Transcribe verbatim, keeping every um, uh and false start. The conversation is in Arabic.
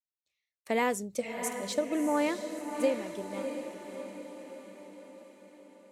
فلازم تحرص على شرب الموية زي ما قلنا.